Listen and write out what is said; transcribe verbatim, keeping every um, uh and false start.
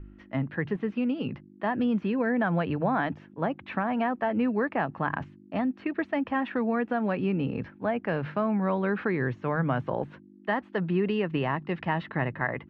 and purchases you need. That means you earn on what you want, like trying out that new workout class, and two percent cash rewards on what you need, like a foam roller for your sore muscles. That's the beauty of the Active Cash credit card.